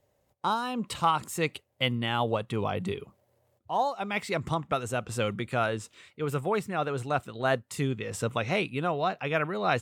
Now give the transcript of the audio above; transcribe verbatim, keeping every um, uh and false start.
I'm toxic, and now what do I do? All I'm actually I'm pumped about this episode because it was a voicemail that was left that led to this of like, hey, you know what? I got to realize